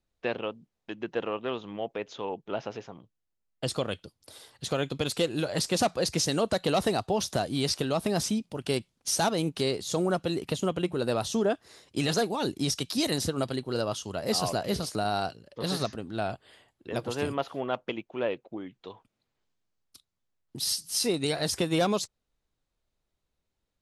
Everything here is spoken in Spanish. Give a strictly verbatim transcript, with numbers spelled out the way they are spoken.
terror, de, de terror de los Muppets o Plaza Sésamo. Es correcto, es correcto, pero es que, lo- es que, esa- es que se nota que lo hacen aposta y es que lo hacen así porque saben que, son una peli- que es una película de basura y les da igual, y es que quieren ser una película de basura. Esa Ah, es la, ok. esa es la, esa es la, Entonces, prim- la, la entonces es cuestión. más como una película de culto. S- Sí, diga- es que digamos